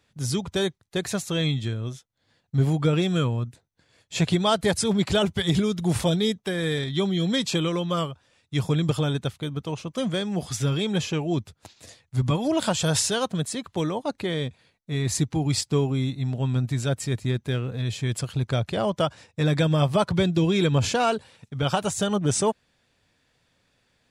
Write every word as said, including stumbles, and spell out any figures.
זוג טקסס ריינג'רס, מבוגרים מאוד, שכמעט יצאו מכלל פעילות גופנית אה, יומיומית, שלא לומר, יכולים בכלל לתפקד בתור שוטרים, והם מוחזרים לשירות. וברור לך שהסרט מציג פה לא רק אה, אה, סיפור היסטורי עם רומנטיזציית יתר אה, שצריך לקעקע אותה, אלא גם מאבק בין דורי, למשל, באחת הסצנות בסוף,